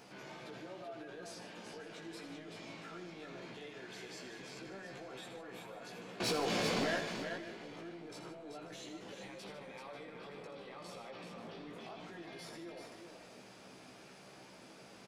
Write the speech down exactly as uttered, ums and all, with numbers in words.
To build onto this, we're introducing new premium gators this year. This is a very important story for us. So, including this cool leather sheet that has kind of an alligator print on the outside, we've upgraded the steel